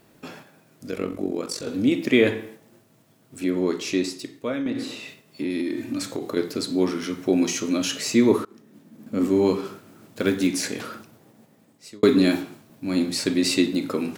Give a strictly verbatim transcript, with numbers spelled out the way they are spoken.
дорогого отца Дмитрия, в его честь и память, и насколько это с Божьей же помощью в наших силах, в его традициях. Сегодня моим собеседником